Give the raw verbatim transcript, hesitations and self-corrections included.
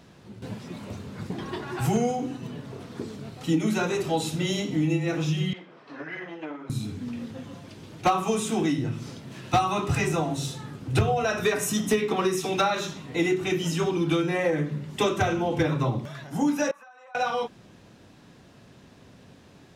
Vous qui nous avez transmis une énergie lumineuse, par vos sourires, par votre présence, dans l'adversité quand les sondages et les prévisions nous donnaient totalement perdants. Vous êtes allés à la rencontre